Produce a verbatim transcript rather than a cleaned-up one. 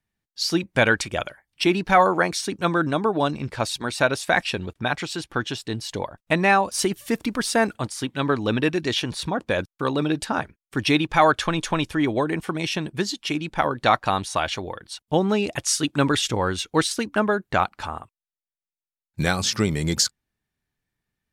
Sleep better together. J D Power ranks Sleep Number number one in customer satisfaction with mattresses purchased in-store. And now, save fifty percent on Sleep Number limited edition smart beds for a limited time. For J D Power twenty twenty-three award information, visit j d power dot com slash awards. Only at Sleep Number stores or sleep number dot com. Now streaming ex-